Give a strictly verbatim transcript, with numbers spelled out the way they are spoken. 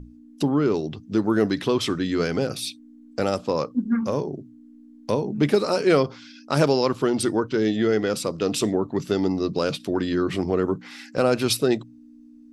thrilled that we're going to be closer to U A M S. And I thought, mm-hmm. oh, oh, because I, you know, I have a lot of friends that worked at U A M S. I've done some work with them in the last forty years and whatever. And I just think,